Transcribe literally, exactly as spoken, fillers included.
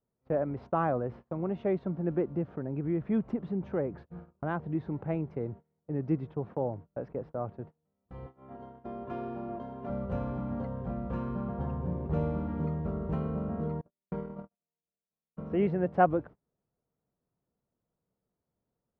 and my stylist. So I'm going to show you something a bit different and give you a few tips and tricks on how to do some painting in a digital form. Let's get started. So using the tablet